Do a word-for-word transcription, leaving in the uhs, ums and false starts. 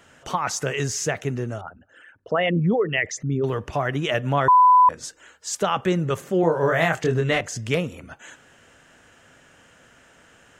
Pasta is second to none. Plan your next meal or party at Margaritas. Stop in before or after the next game.